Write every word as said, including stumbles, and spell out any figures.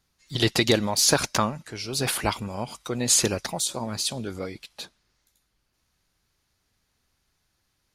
Il est également certain que Joseph Larmor connaissait la transformation de Voigt.